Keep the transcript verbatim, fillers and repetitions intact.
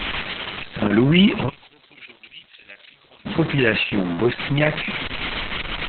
Saint-Louis, on retrouve aujourd'hui la plus grande population bosniaque